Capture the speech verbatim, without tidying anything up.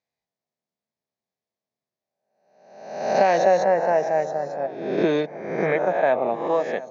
ใช่ใช่ใช่ใช่ใช่ใช่คือไม่กาแฟพอเราคั่วเสร็จ